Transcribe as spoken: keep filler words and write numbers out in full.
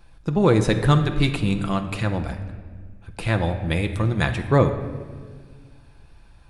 The boys had come to Peking on camelback, a camel made from the magic rope.